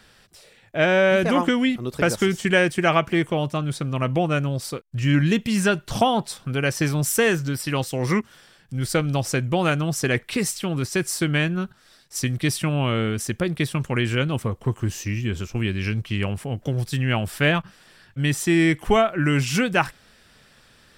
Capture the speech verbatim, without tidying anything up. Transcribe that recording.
Euh, donc euh, oui, parce que tu l'as, tu l'as rappelé, Corentin, nous sommes dans la bande-annonce de l'épisode trente de la saison seize de Silence on joue. Nous sommes dans cette bande-annonce et la question de cette semaine, c'est une question, euh, c'est pas une question pour les jeunes, enfin quoi que si, ça se trouve il y a des jeunes qui en, continuent à en faire, mais c'est quoi le jeu d'arcade